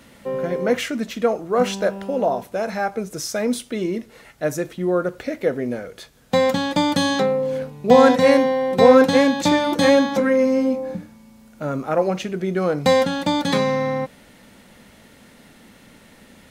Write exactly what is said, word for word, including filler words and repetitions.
Okay, make sure that you don't rush that pull off. That happens the same speed as if you were to pick every note. One and one and two and three. Um, I don't want you to be doing